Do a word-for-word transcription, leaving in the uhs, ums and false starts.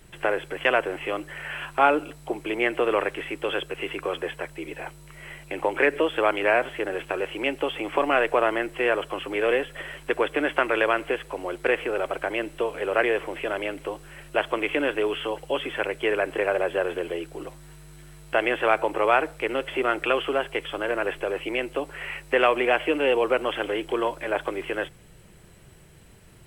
prestar especial atención al cumplimiento de los requisitos específicos de esta actividad. En concreto, se va a mirar si en el establecimiento se informa adecuadamente a los consumidores de cuestiones tan relevantes como el precio del aparcamiento, el horario de funcionamiento, las condiciones de uso o si se requiere la entrega de las llaves del vehículo. También se va a comprobar que no exhiban cláusulas que exoneren al establecimiento de la obligación de devolvernos el vehículo en las condiciones